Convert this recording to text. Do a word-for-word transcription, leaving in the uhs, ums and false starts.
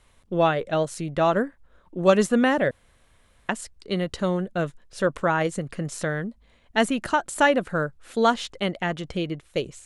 "Why, Elsie, daughter, what is the matter?" asked in a tone of surprise and concern, as he caught sight of her flushed and agitated face.